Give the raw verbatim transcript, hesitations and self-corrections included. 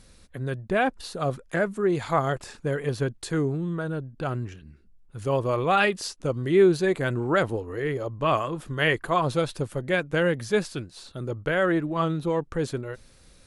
In the depths of every heart there is a tomb and a dungeon. Though the lights, the music, and revelry above may cause us to forget their existence and the buried ones or prisoners,